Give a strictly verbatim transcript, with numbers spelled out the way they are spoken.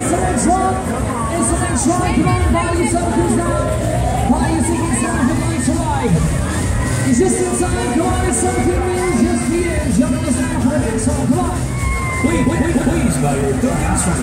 Selección, en selección, come on, buy yourself a now. Buy yourself a sound of life to life. It's just in time, come on, it's something real, just for you. Jump on the sound, so come on. Please, please, please, buy your tickets.